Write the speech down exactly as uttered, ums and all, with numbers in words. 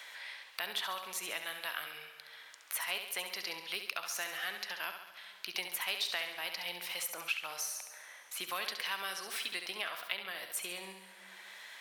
Dann schauten sie einander an. Zeit senkte den Blick auf seine Hand herab, die den Zeitstein weiterhin fest umschloss. Sie wollte Kama so viele Dinge auf einmal erzählen.